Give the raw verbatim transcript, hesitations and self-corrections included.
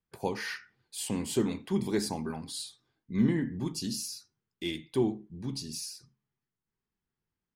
Proches sont selon toute vraisemblance Mu Bootis et Tau Bootis.